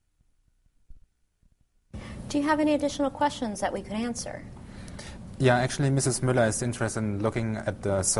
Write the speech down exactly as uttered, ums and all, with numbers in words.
Do you have any additional questions that we could answer? Yeah, actually, Missus Müller is interested in looking at the